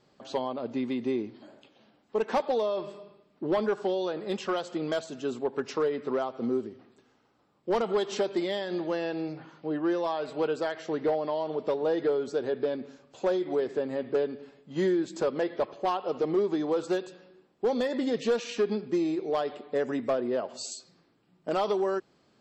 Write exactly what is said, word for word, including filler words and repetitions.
on a D V D. But a couple of wonderful and interesting messages were portrayed throughout the movie. One of which at the end, when we realize what is actually going on with the Legos that had been played with and had been used to make the plot of the movie, was that, well, maybe you just shouldn't be like everybody else. In other words,